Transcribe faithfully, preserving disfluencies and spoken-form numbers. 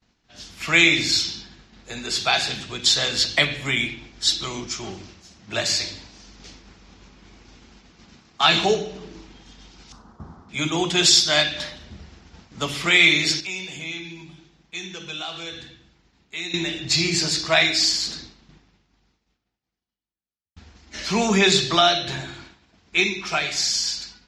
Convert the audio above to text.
phrase in this passage which says every spiritual blessing. I hope you notice that the phrase in Him, in the Beloved, in Jesus Christ, through His blood, in Christ,